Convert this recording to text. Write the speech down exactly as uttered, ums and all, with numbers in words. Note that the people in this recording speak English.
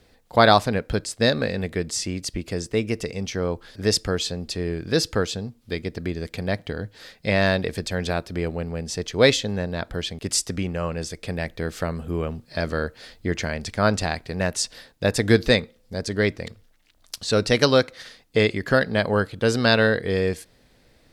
Quite often it puts them in a good seats because they get to intro this person to this person. They get to be the connector. And if it turns out to be a win-win situation, then that person gets to be known as the connector from whoever you're trying to contact. And that's that's a good thing. That's a great thing. So take a look at your current network. It doesn't matter if